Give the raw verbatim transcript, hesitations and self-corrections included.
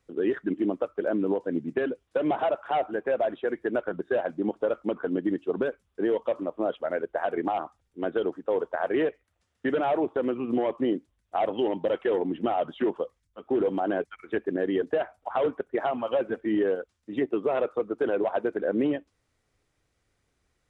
يخدم في منطقه الامن الوطني بدال. تم حرق حافله تابعه لشركه النقل بالساحل بمخترق مدخل مدينه شربات، اللي وقفنا اثناعش معناها للتحري معهم، ما زالوا في طور التحريات. في بن عروس تم زوج مواطنين عرضوهم بركاوهم جماعه بالشوفه، فكولهم معناها الدراجات الناريه نتاعهم، وحاولت اقتحام مغازه في في جهه الزهره تصدت لها الوحدات الامنيه.